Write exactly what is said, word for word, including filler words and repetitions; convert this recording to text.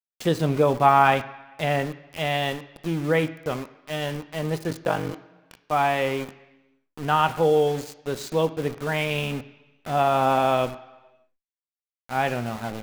Chisholm go by, and and he rates them, and and this is done by knot holes, the slope of the grain. Uh, I don't know how to